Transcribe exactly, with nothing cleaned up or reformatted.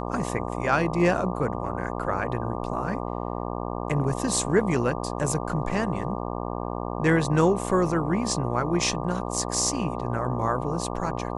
"I think the idea a good one," I cried in reply. "And with this rivulet as a companion, there is no further reason why we should not succeed in our marvelous project."